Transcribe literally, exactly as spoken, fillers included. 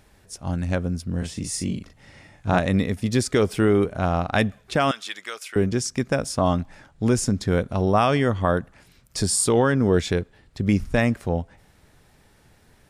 It's on heaven's mercy seat. Uh, and if you just go through, uh, I challenge you to go through and just get that song, listen to it, allow your heart to soar in worship, to be thankful.